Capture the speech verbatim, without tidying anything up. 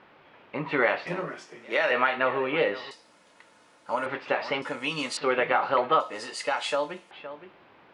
Interesting. Interesting. Yeah, they might know who he is. I wonder if it's that same convenience store that got held up. Is it Scott Shelby? Shelby?